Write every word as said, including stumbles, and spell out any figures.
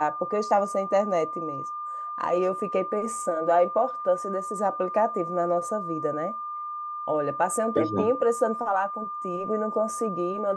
porque eu estava sem internet mesmo. Aí eu fiquei pensando a importância desses aplicativos na nossa vida, né? Olha, passei um Pois é. tempinho precisando falar contigo e não consegui, meu